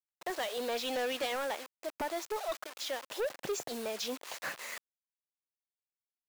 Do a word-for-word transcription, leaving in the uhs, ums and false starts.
That's like imaginary, then everyone like, but there's no awkward teacher. Can you please imagine?